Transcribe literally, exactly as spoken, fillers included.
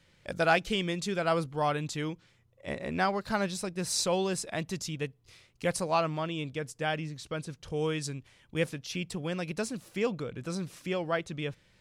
that I came into, that I was brought into, and now we're kind of just like this soulless entity that gets a lot of money and gets daddy's expensive toys, and we have to cheat to win. Like, it doesn't feel good. It doesn't feel right to be a